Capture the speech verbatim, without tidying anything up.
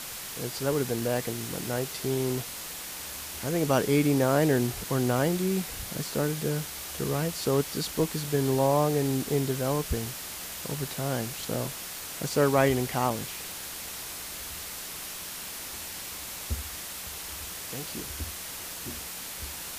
And so that would have been back in what, nineteen, I think about eighty-nine or or ninety. I started to to write. So it, this book has been long and in developing over time. So I started writing in college. Thank you.